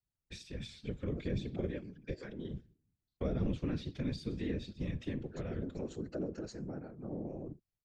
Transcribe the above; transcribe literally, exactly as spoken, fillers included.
Hostias, yo creo que así podríamos dejar y cuadramos una cita en estos días si tiene tiempo para ver cómo. Consulta la otra semana, no,